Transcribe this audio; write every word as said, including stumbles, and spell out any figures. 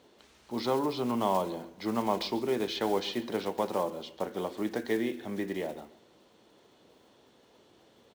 Poseu-los en una olla, junt amb el sucre i deixeu-ho eixir tres o quatre hores, perquè la fruita quedi envidriada.